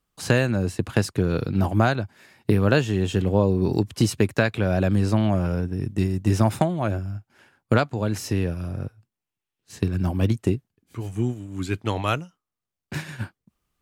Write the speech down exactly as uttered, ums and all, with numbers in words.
scène, c'est presque normal. Et voilà, j'ai, j'ai le droit au, au petit spectacle à la maison euh, des, des, des enfants. Euh, voilà, pour elles, c'est, euh, c'est la normalité. Pour vous, vous êtes normal ?